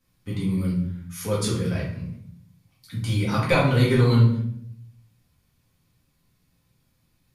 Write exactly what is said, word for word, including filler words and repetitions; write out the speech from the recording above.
Bedingungen vorzubereiten. Die Abgabenregelungen